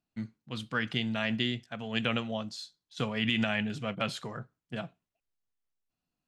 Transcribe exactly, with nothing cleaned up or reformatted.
was breaking ninety. I've only done it once, so eighty-nine is my best score. Yeah.